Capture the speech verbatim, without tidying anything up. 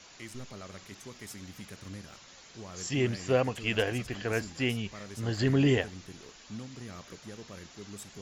Es la palabra quechua que significa tronera. Семь самых ядовитых растений на Земле.